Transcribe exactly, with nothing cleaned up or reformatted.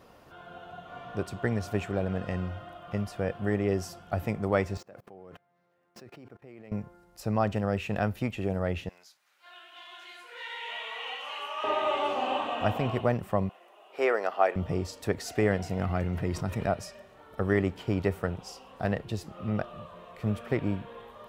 That to bring this visual element in into it really is, I think, the way to step forward, to keep appealing to my generation and future generations. I think it went from hearing a Haydn piece to experiencing a Haydn piece, and I think that's a really key difference, and it just completely